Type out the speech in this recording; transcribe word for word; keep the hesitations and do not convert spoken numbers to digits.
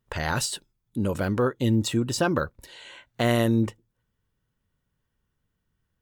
past November into December. And